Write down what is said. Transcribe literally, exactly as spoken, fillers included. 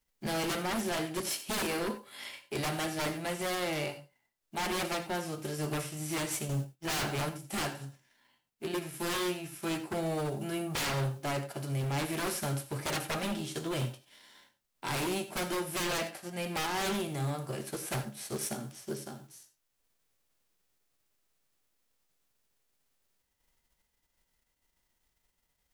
Não, ele é mais velho do que eu. Ele é mais velho, mas é... Maria vai com as outras, eu gosto de dizer assim, sabe? É um ditado. Ele foi, foi com, no embalo da época do Neymar e virou Santos, porque era flamenguista doente. Aí, quando eu vi a época do Neymar, aí, não, agora eu sou Santos, sou Santos, sou Santos.